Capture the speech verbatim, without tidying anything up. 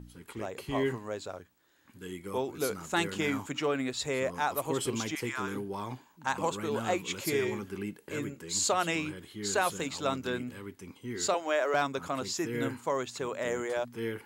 So click play, here. Apart from Rezo. There you go. Well, look, thank you now. for joining us here so at the hospital studio. Of course, it might take a little while. At Hospital right now, H Q let's say I want to delete everything. in sunny here, South East London, everything here. somewhere around the I'll kind of Sydenham, Forest Hill area. There,